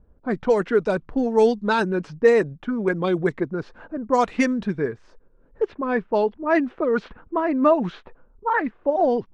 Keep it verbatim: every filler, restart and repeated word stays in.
I tortured that poor old man that's dead, too, in my wickedness, and brought him to this. It's my fault, mine first, mine most, my fault.